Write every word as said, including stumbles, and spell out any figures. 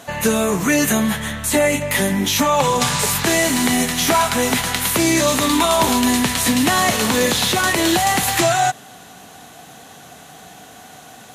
The rhythm, take control. Spin it, drop it, feel the moment. Tonight we're shining, let's go.